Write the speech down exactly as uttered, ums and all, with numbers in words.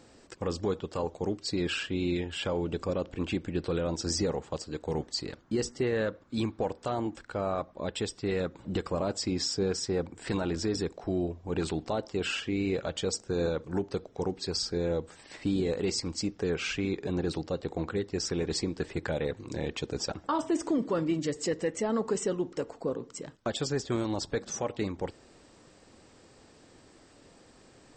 război total corupției și și-au declarat principiul de toleranță zero față de corupție. Este important ca aceste declarații să se finalizeze cu rezultate și această luptă cu corupție să fie resimțită și în rezultate concrete, să le resimtă fiecare cetățean. Astăzi cum convingeți cetățeanul că se luptă cu corupția? Acesta este un aspect foarte important